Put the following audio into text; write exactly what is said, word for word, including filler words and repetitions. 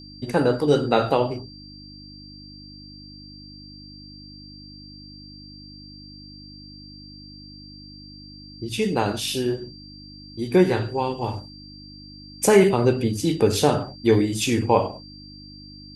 你看能不能难倒你？一具男尸，一个洋娃娃，在一旁的笔记本上有一句话：